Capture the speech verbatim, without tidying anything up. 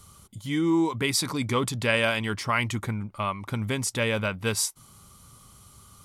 you basically go to Dea and you're trying to con- um, convince Dea that this